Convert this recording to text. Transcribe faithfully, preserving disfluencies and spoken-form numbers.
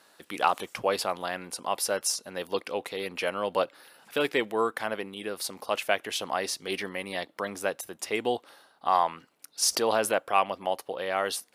They've beat Optic twice on land in some upsets, and they've looked okay in general, but I feel like they were kind of in need of some clutch factor, some ice. Major Maniac brings that to the table. Um, still has that problem with multiple A Rs.